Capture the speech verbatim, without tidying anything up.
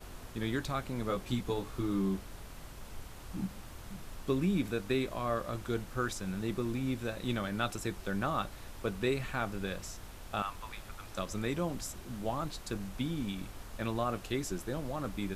You know, you're talking about people who believe that they are a good person, and they believe that, you know, and not to say that they're not, but they have this um, belief in themselves, and they don't want to be, in a lot of cases, they don't want to be the